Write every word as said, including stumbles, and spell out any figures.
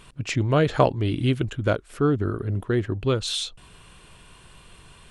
but you might help me even to that further and greater bliss.